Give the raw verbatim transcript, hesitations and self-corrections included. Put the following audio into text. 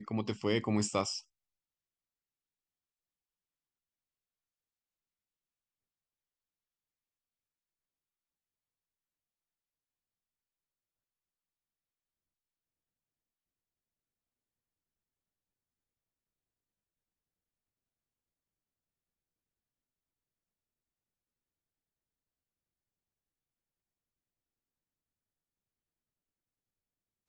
¿Cómo te fue? ¿Cómo estás?